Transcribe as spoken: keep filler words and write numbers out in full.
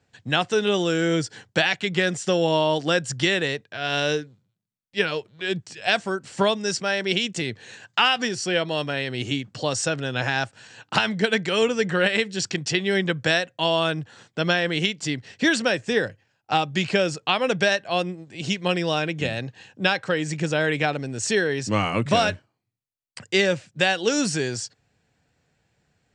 nothing to lose, back against the wall. Let's get it. Uh, you know, effort from this Miami Heat team. Obviously I'm on Miami Heat plus seven and a half. I'm going to go to the grave, just continuing to bet on the Miami Heat team. Here's my theory. Uh, because I'm going to bet on the Heat money line again, not crazy, cause I already got them in the series, wow, okay. But if that loses,